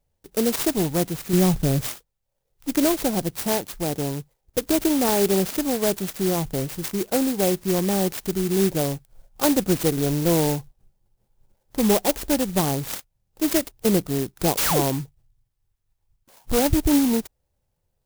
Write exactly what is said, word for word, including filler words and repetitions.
in a civil registry office. You can also have a church wedding, but getting married in a civil registry office is the only way for your marriage to be legal under Brazilian law. For more expert advice, visit imagroup dot com. For everything you need